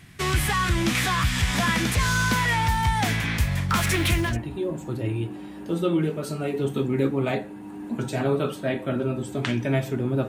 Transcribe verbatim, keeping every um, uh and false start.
ठीक है, ऑफ हो जाएगी। दोस्तों वीडियो पसंद आई दोस्तों वीडियो को लाइक और चैनल को सब्सक्राइब कर देना दोस्तों। मिलते हैं नेक्स्ट वीडियो में।